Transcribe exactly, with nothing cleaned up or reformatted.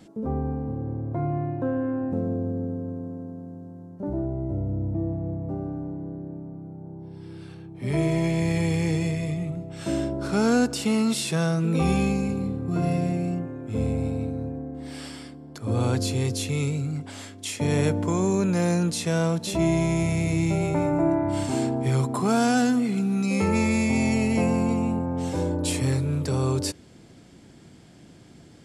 云和天相依为命，多接近却不能交集。有关于你全都